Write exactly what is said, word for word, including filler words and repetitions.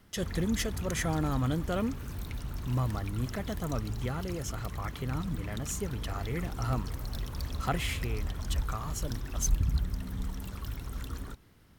चत्रिंशत् वर्षाणाम् अनन्तरं मम निकटतमविद्यालयसहपाठिनां मिलनस्य विचारेण अहं हर्षेण चकासन् अस्मि।